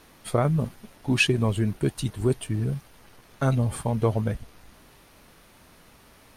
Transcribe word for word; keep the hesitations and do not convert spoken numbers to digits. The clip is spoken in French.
Femme, couchée dans une petite voiture, un enfant dormait.